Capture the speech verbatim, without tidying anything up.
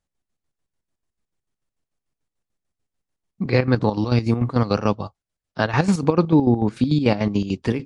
جامد والله، دي ممكن اجربها. انا حاسس برضو في يعني تريك